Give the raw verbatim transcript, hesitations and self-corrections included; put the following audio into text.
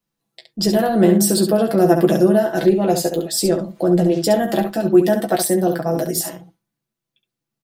Generalment se suposa que la depuradora arriba a la saturació quan de mitjana tracta el vuitanta per cent del cabal de disseny.